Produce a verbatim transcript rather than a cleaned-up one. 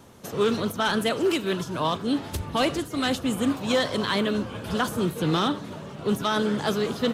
Ulm, und zwar an sehr ungewöhnlichen Orten. Heute zum Beispiel sind wir in einem Klassenzimmer. Und zwar, also ich finde,